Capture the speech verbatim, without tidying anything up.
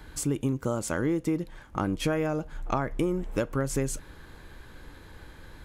incarcerated on trial or in the process